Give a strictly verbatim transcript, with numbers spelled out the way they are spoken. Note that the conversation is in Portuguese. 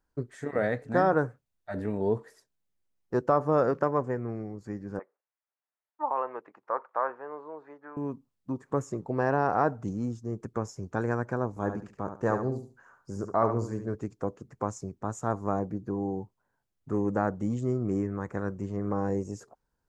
O Shrek, né? Cara, A DreamWorks. eu tava, eu tava vendo uns vídeos aqui. Tava rolando meu TikTok, tava vendo uns vídeos do, do tipo assim, como era a Disney, tipo assim, tá ligado? Aquela vibe que pa- tem alguns, alguns vídeos no TikTok que, tipo assim, passa a vibe do, do da Disney mesmo, aquela Disney mais escura.